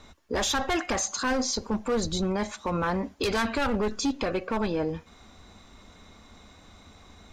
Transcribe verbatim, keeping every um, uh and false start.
La chapelle castrale se compose d'une nef romane et d'un chœur gothique avec oriel.